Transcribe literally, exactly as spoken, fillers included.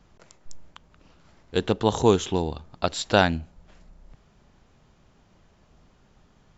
это плохое слово отстань